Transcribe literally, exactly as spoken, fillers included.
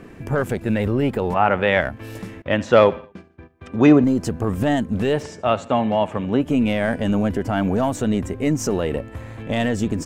perfect, and they leak a lot of air. And so we would need to prevent this uh, stone wall from leaking air in the wintertime. We also need to insulate it. And as you can